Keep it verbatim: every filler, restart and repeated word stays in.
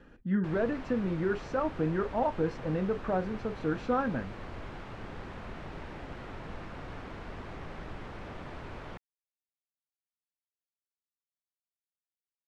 You read it to me yourself in your office and in the presence of Sir Simon.